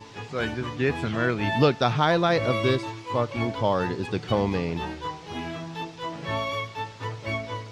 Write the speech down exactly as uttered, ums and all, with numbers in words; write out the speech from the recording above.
It's like, just get some early. Look, the highlight of this fucking card is the co-main.